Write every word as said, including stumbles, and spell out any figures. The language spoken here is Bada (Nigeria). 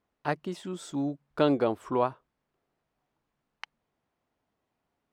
Aki susu kanggang fluwa.